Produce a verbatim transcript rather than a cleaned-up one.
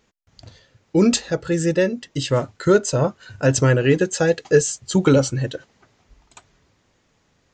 Und, Herr Präsident, ich war kürzer, als meine Redezeit es zugelassen hätte.